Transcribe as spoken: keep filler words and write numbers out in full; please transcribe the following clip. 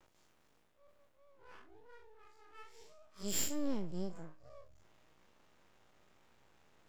еще не обедал